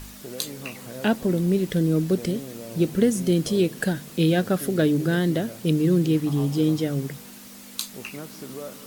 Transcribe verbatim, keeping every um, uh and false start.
Apollo Milton Obote ye pulezidenti yekka eyakafuga Uganda emirundi ebiri egy'enjawulo.